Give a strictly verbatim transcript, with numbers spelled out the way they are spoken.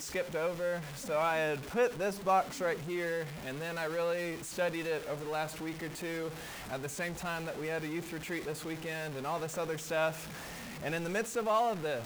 skipped over. So I had put this box right here, and then I really studied it over the last week or two at the same time that we had a youth retreat this weekend and all this other stuff. And in the midst of all of this,